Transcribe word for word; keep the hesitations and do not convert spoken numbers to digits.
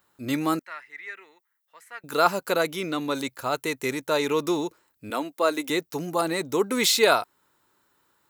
ನಿಮ್ಮಂಥ ಹಿರಿಯರು ಹೊಸ ಗ್ರಾಹಕರಾಗಿ ನಮ್ಮಲ್ಲಿ ಖಾತೆ ತೆರೀತಾ ಇರೋದು ನಮ್ ಪಾಲಿಗೆ ತುಂಬಾನೇ ದೊಡ್ಡ್ ವಿಷ್ಯ!